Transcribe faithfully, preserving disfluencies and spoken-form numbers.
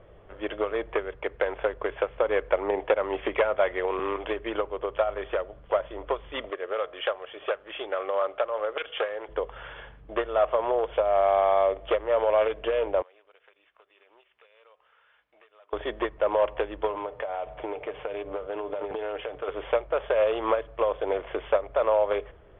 virgolette, perché penso che questa storia è talmente ramificata che un riepilogo totale sia quasi impossibile, però diciamo ci si avvicina al novantanove per cento della famosa, chiamiamola leggenda, ma io preferisco dire mistero, della cosiddetta morte di Paul McCartney, che sarebbe avvenuta nel millenovecentosessantasei ma esplose nel sessantanove